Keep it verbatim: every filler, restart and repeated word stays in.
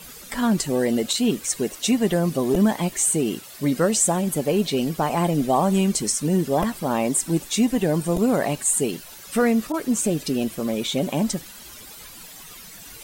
Contour in the cheeks with Juvederm Voluma X C. Reverse signs of aging by adding volume to smooth laugh lines with Juvederm Volure X C. For important safety information and to